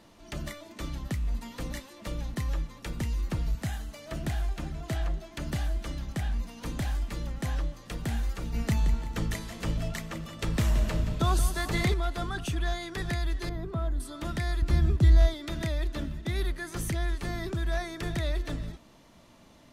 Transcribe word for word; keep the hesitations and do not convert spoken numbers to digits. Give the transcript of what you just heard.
Dost dediğim adama küreğimi verdim, arzumu verdim, dileğimi verdim. Bir kızı sevdim, yüreğimi verdim.